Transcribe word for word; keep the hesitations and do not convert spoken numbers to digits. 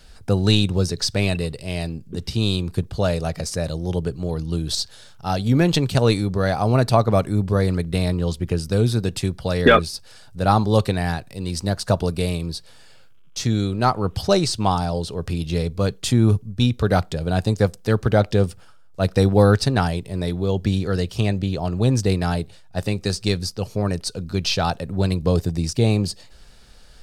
the lead was expanded and the team could play, like I said, a little bit more loose. Uh, you mentioned Kelly Oubre. I want to talk about Oubre and McDaniels because those are the two players yep. that I'm looking at in these next couple of games to not replace Miles or P J, but to be productive. And I think that they're productive like they were tonight, and they will be, or they can be on Wednesday night. I think this gives the Hornets a good shot at winning both of these games.